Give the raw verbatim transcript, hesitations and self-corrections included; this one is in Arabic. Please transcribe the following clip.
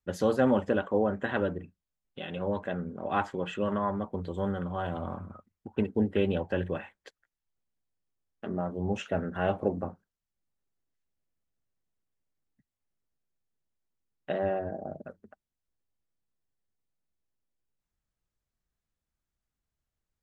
بس هو زي ما قلت لك هو انتهى بدري. يعني هو كان لو قعد في برشلونة نوعا ما كنت أظن إن هو ممكن يكون تاني أو تالت واحد. ما أظنوش كان هيخرج بقى. آه